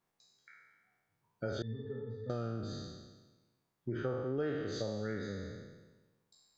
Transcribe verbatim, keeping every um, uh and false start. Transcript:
As he looked at the stones, he felt relief for some reason.